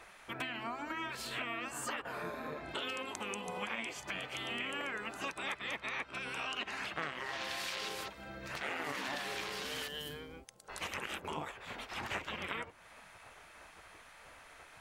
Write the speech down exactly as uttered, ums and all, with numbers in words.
Delicious! All the wasted years!